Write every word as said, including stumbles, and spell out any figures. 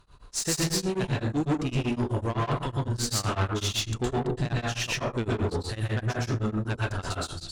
Since we had a good deal of art on the side, she talked about shop girls and her matrimonial customers.